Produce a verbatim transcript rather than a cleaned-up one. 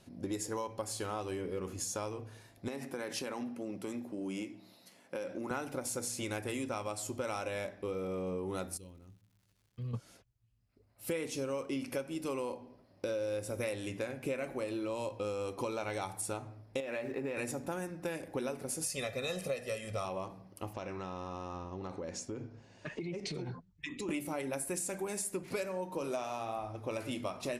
devi essere proprio appassionato, io ero fissato. Nel tre c'era un punto in cui eh, un'altra assassina ti aiutava a superare eh, una zona. Mm. Fecero il capitolo eh, satellite, che era quello eh, con la ragazza, era, ed era esattamente quell'altra assassina che nel tre ti aiutava a fare una, una quest. E tu, e tu rifai la stessa quest però con la, con la tipa, cioè